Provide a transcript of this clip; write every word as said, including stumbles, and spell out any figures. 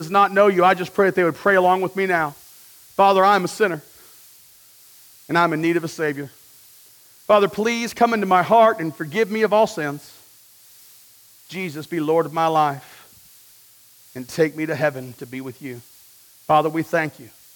does not know you, I just pray that they would pray along with me now. Father, I'm a sinner, and I'm in need of a Savior. Father, please come into my heart and forgive me of all sins. Jesus, be Lord of my life, and take me to heaven to be with you. Father, we thank you